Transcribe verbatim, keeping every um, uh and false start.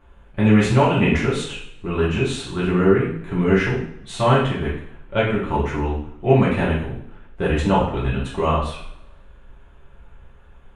And there is not an interest, religious, literary, commercial, scientific, agricultural, or mechanical, that is not within its grasp.